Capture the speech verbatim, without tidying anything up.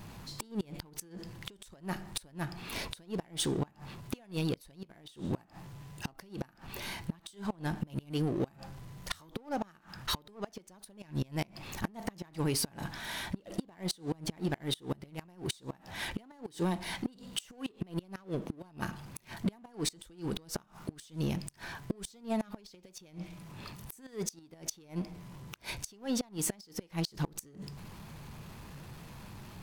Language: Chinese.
第一年投资就存呐、啊、存呐、啊、存一百二十五万，第二年也存一百二十五万，好，可以吧？然后之后呢，每年领五万，好多了吧？好多了吧，而且只要存两年呢，啊，那大家就会算了，你一百二十五万加一百二十五万等于两百五十万，两百五十万你除以每年拿五五万嘛，两百五十除以五多少？五十年，五十年拿回谁的钱？自己的钱。请问一下，你三十岁开始投资，